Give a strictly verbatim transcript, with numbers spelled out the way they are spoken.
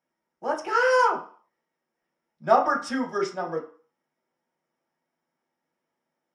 Let's go. Number two verse number